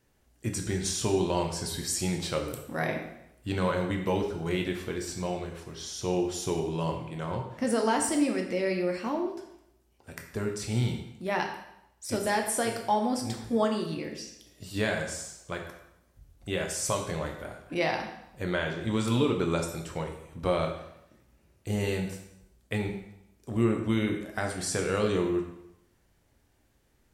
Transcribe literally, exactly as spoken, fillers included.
it's been so long since we've seen each other. Right. You know, and we both waited for this moment for so, so long, you know? Because the last time you were there, you were how old? Like thirteen. Yeah. So it's, that's like almost twenty years. Yes. Like, yeah, something like that. Yeah. Imagine. It was a little bit less than twenty. But, and, and we were, we were, as we said earlier, we were